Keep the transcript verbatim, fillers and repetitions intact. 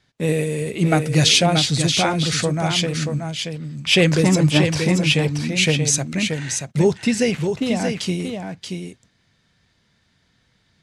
עם הדגשה שזו פעם ראשונה שהם בעצם שהם מספרים. ואותי זה הפתיע כי